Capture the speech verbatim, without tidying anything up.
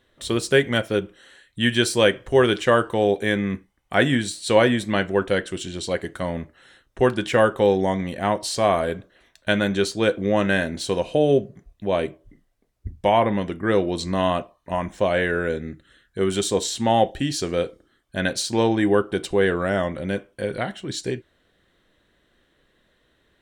So the steak method, you just like pour the charcoal in. I used, so I used my Vortex, which is just like a cone, poured the charcoal along the outside and then just lit one end. So the whole like bottom of the grill was not on fire, and it was just a small piece of it, and it slowly worked its way around, and it, it actually stayed.